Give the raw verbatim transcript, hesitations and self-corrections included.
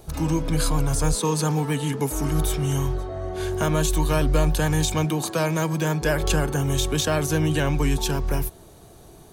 گروب میخوان اصلا سازمو بگیر با فلوت میام، همش تو قلبم تنش، من دختر نبودم درک کردمش، به شرزه میگم با یه چپ رفت